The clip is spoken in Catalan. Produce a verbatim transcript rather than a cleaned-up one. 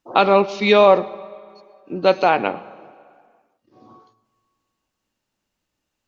en el fiord de Tana.